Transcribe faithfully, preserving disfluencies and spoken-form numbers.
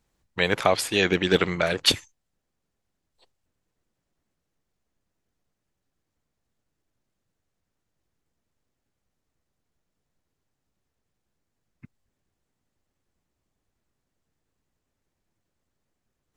Beni tavsiye edebilirim belki.